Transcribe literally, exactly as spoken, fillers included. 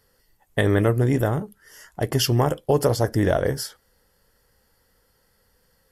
En menor medida, hay que sumar otras actividades.